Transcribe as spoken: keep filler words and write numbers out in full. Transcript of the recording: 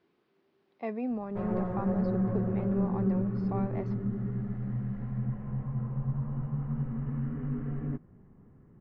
Every morning the farmers would put manure on the soil as